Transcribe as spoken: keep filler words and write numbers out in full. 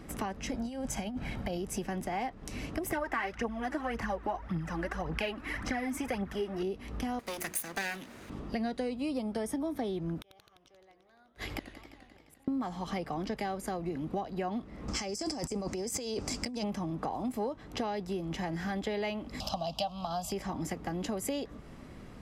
發出邀請俾持份者，咁社會大眾咧都可以透過唔同嘅途徑將施政建議交俾特首辦。另外，對於應對新冠肺炎嘅限聚令啦，生物學系講座教授袁國勇喺商台節目表示，咁認同港府再延長限聚令同埋禁晚市堂食等措施。